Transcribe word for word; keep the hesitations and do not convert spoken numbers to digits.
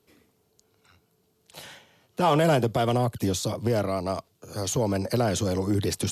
Tämä on eläintenpäivän akti, jossa vieraana Suomen eläinsuojeluyhdistys